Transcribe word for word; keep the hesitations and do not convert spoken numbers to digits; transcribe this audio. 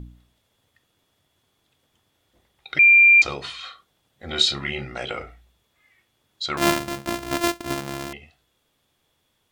Picture yourself in a serene meadow. Serene.